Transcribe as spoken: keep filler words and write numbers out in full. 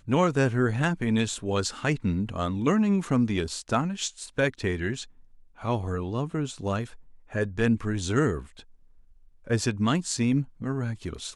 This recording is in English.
nor that her happiness was heightened on learning from the astonished spectators how her lover's life had been preserved, as it might seem miraculously.